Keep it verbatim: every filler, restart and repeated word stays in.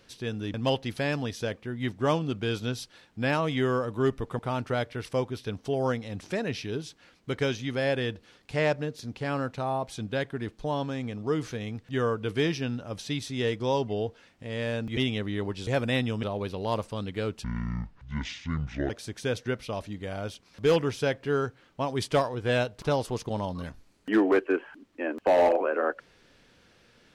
in the multifamily sector. You've grown the business. Now you're a group of contractors focused in flooring and finishes because you've added cabinets and countertops and decorative plumbing and roofing. You're a division of C C A Global, and you're meeting every year, which is have an annual meeting. It's always a lot of fun to go to. Just seems like, like success drips off you guys. Builder sector, why don't we start with that? Tell us what's going on there. You were with us in fall at our